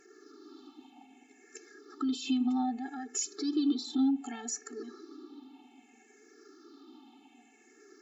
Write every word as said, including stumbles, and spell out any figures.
Включи Влада А четыре, рисуем красками.